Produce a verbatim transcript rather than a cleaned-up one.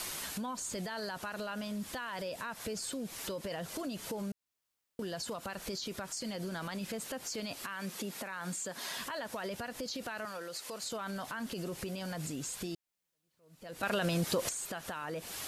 mosse dalla parlamentare a Pesutto per alcuni commenti sulla sua partecipazione ad una manifestazione anti-trans, alla quale parteciparono lo scorso anno anche gruppi neonazisti di fronte al Parlamento statale.